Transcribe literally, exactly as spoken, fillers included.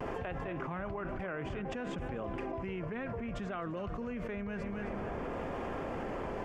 at Incarnate Word Parish in Chesterfield. The event features our locally famous